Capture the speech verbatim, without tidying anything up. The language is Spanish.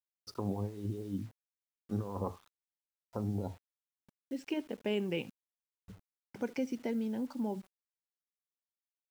Es como, ey, ey, no, anda. Es que depende. Porque si terminan como